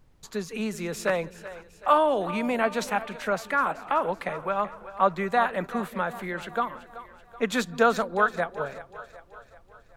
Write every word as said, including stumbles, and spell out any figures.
Just as easy as saying, oh, you mean I just have to trust God? Oh, okay, well, I'll do that, and poof, my fears are gone. It just doesn't work that way.